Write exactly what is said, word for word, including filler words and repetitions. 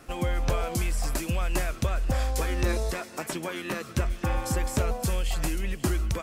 Don't worry about me, she's the one that bad. Why you like that? Auntie, why you like that? Sex out on, she did really break back.